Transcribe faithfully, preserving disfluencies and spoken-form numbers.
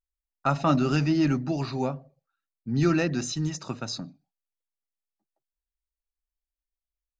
Afin de réveiller le bourgeois, miaulait de sinistre façon.